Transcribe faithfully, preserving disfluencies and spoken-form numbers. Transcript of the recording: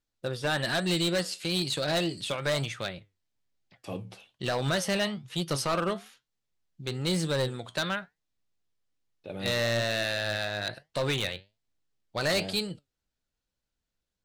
طب استنى قبل دي، بس في سؤال ثعباني شوية. اتفضل. لو مثلا في تصرف بالنسبة للمجتمع تمام. آه طبيعي، ولكن